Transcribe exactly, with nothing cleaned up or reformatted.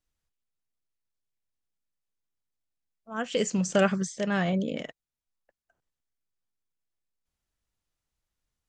ما اعرفش اسمه الصراحة، بس انا يعني